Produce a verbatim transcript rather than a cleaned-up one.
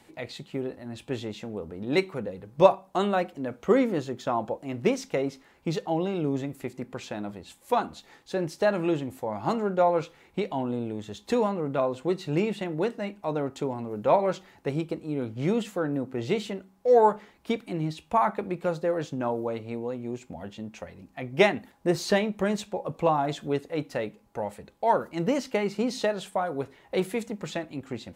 executed and his position will be liquidated. But unlike in the previous example, in this case, he's only losing fifty percent of his funds. So instead of losing four hundred dollars, he only loses two hundred dollars, which leaves him with the other two hundred dollars that he can either use for a new position or keep in his pocket, because there is no way he will use margin trading again. The same principle applies with a take profit order. In this case, he's satisfied with a fifty percent increase in